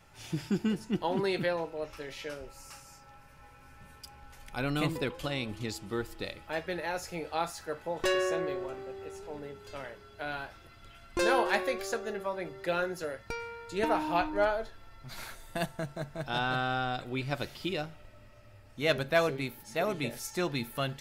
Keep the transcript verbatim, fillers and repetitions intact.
It's only available at their shows. I don't know Can, if they're playing his birthday. I've been asking Oscar Polk to send me one, but it's only... Alright. Uh, no, I think something involving guns or... Do you have a hot rod? uh, we have a Kia. Yeah, but that would be that would be still be fun